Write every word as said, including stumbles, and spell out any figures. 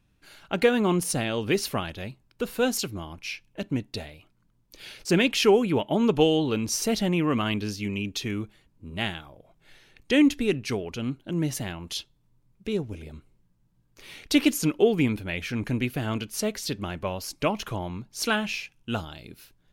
are going on sale this Friday, the first of March, at midday. So make sure you are on the ball and set any reminders you need to now. Don't be a Jordan and miss out. Be a William. Tickets and all the information can be found at sextedmyboss.com slash live.